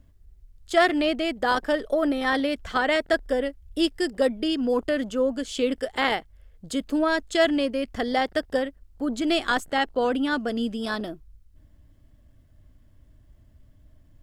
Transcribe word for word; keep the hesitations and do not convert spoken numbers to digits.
झरने दे दाखल होने आह्‌ले थाह्‌रै तक्कर इक गड्डी मोटर जोग शिड़क ऐ, जित्थुआं झरने दे थल्लै तक्कर पुज्जने आस्तै पौड़ियां बनी दियां न।